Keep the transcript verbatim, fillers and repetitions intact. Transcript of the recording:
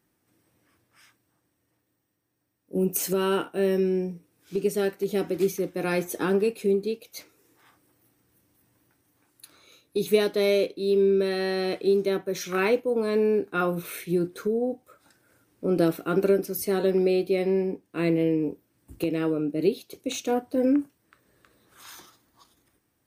Und zwar, ähm, wie gesagt, ich habe diese bereits angekündigt. Ich werde im, äh, in der Beschreibungen auf YouTube und auf anderen sozialen Medien einen genauen Bericht bestatten.